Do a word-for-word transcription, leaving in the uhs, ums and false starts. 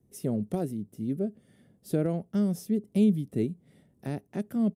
positive seront ensuite invités à accompagner